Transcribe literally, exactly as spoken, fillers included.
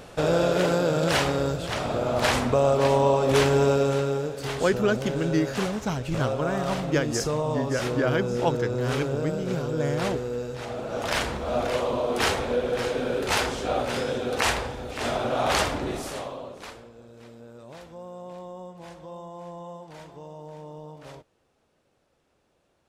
ไว้ธุรกิจมันดีขึ้นแล้วจ่ายทีหลังก็ได้ครับอย่าอย่าอย่าอย่าให้ผมออกจากงานเลยผมไม่มีงานแล้ว